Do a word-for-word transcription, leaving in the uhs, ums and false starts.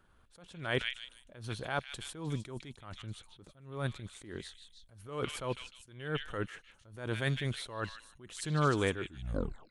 Such a night as is apt to fill the guilty conscience with unrelenting fears, as though it felt the near approach of that avenging sword which sooner or later